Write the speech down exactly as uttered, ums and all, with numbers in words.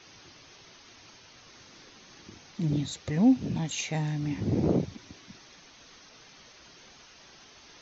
Не сплю ночами.